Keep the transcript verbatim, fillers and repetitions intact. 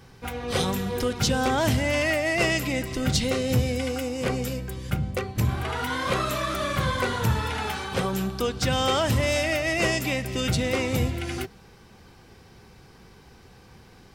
हम तो चाहेंगे तुझे, हम तो चाहेंगे तुझे।